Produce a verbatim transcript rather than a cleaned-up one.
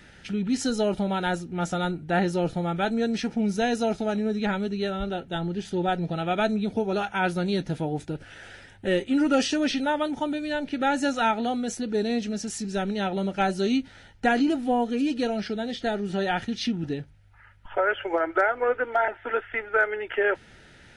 بیست هزار تومان از مثلا ده هزار تومان بعد میاد میشه پانزده هزار تومان. اینو دیگه همه دیگه الان در, در موردش صحبت میکنن و بعد میگیم خب والا ارزانی اتفاق افتاد. این رو داشته باشید. من اول میخوام ببینم که بعضی از اقلام مثل برنج، مثل سیب زمینی، اقلام غذایی، دلیل واقعی گران شدنش در روزهای اخیر چی بوده؟ خواهش میکنم. در مورد محصول سیب زمینی که